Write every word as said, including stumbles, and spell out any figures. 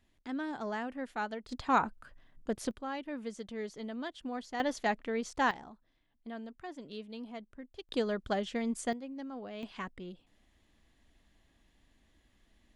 Emma allowed her father to talk, but supplied her visitors in a much more satisfactory style, and on the present evening had particular pleasure in sending them away happy.